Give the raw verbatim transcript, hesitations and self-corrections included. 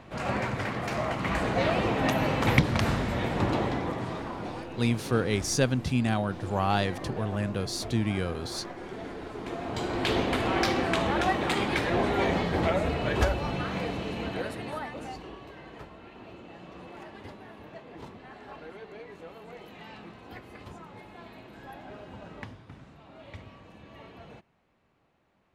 Leave for a seventeen-hour drive to Orlando Studios.